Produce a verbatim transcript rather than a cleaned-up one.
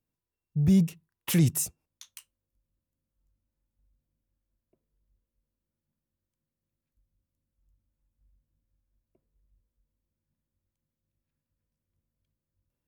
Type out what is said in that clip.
big treat.